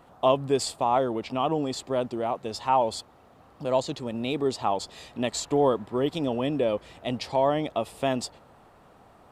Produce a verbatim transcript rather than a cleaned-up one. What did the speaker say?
of this fire, which not only spread throughout this house, but also to a neighbor's house next door, breaking a window and charring a fence